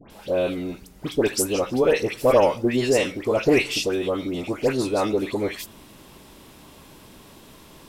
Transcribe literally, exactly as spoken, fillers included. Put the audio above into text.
ehm, tutte le stagionature e farò degli esempi con la crescita dei bambini, in quel caso usandoli come